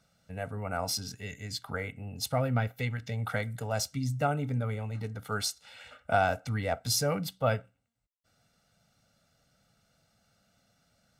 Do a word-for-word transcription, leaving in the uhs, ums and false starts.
and everyone else is is great. And it's probably my favorite thing Craig Gillespie's done, even though he only did the first uh, three episodes. But